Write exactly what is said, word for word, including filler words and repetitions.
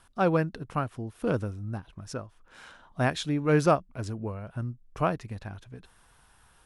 I went a trifle further than that myself. I actually rose up, as it were, and tried to get out of it.